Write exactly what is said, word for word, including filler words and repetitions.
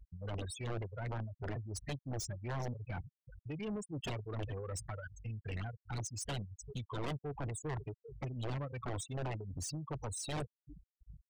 la versión de Brian McLaren Fitness salió al mercado. Debíamos luchar durante horas para entrenar al sistema y con un poco de suerte terminaba reconociendo el veinticinco por ciento